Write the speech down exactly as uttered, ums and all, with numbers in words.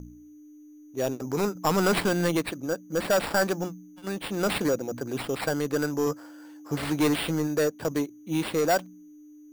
Yani bunun ama nasıl önüne geçip, mesela sence bunun için nasıl bir adım atabilir? Sosyal medyanın bu hızlı gelişiminde tabii iyi şeyler